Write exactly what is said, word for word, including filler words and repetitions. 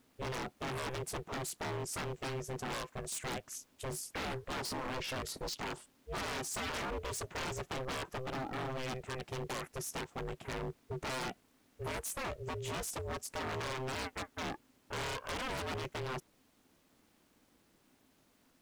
you know, being able to postpone some things until after the strikes. Just uh, personal ratios and stuff. Yeah, so I wouldn't be surprised if they left a little early and kind of came back to stuff when they can. But that's the, the gist of what's going on there. Uh, I don't have anything else.